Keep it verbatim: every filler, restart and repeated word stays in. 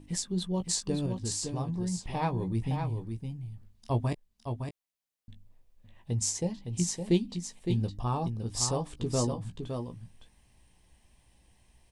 This was what this stirred was what the slumbering, slumbering power within power him. Within him. Awake, awake, and set and his, set feet his feet in the path in the of self-development. Self